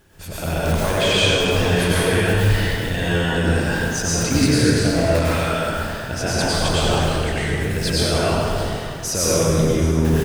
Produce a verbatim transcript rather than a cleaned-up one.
Uh, and uh, some teasers of uh, Sasquatch documentary as well. So you